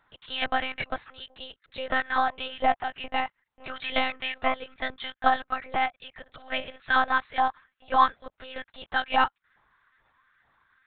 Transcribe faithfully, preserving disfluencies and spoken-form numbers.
ಇಲ್ಲಿಯ ಬರೆನೆ ಬಸ್ನಿಕಿ जेह्दा नेईं लैता गेदा ऐ। न्यूजीलैंड दे वेलिंगटन च कल बडलै इक दुए इंसान आसेआ यौन उत्पीड़त कीता गेआ।